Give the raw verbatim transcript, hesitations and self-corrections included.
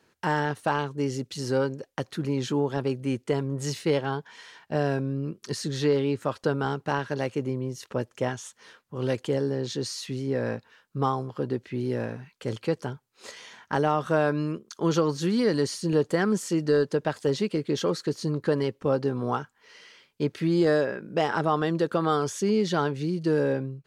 à faire des épisodes à tous les jours avec des thèmes différents, euh, suggérés fortement par l'Académie du podcast, pour laquelle je suis euh, membre depuis euh, quelque temps. Alors, euh, aujourd'hui, le, le thème, c'est de te partager quelque chose que tu ne connais pas de moi. Et puis, euh, ben, avant même de commencer, j'ai envie de,